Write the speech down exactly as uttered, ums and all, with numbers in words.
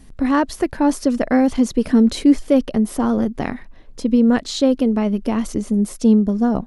Perhaps the crust of the earth has become too thick and solid there to be much shaken by the gases and steam below.